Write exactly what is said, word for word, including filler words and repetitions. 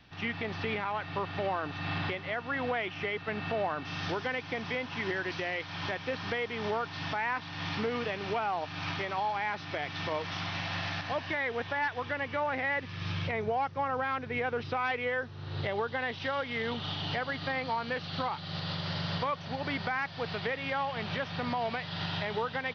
You can see how it performs in every way, shape, and form. We're going to convince you here today that this baby works fast, smooth, and well in all aspects, folks. Okay, with that, we're going to go ahead and walk on around to the other side here, and we're going to show you everything on this truck. Folks, we'll be back with the video in just a moment, and we're going to